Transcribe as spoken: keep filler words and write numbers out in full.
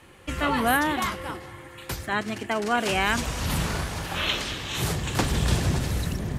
Kita war. Saatnya kita war ya.